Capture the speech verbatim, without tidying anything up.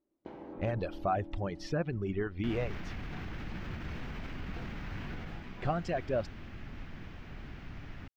and a five point seven liter V eight. Contact us